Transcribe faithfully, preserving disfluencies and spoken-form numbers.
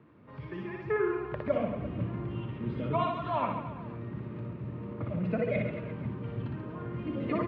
Go! Go, start! Oh, we start again.